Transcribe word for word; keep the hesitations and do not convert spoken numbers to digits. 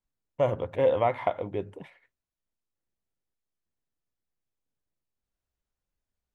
فاهمك، آه، معاك حق بجد.